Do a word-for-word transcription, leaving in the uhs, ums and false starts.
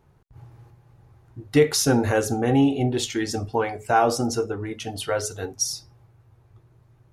Dixon has many industries employing thousands of the region's residents.